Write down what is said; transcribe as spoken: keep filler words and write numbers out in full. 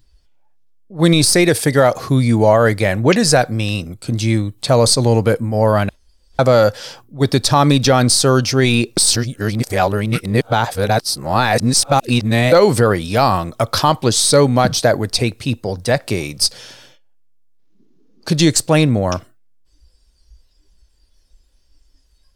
When you say to figure out who you are again, what does that mean? Could you tell us a little bit more on have a with the Tommy John surgery? So very young, accomplished so much that would take people decades. Could you explain more?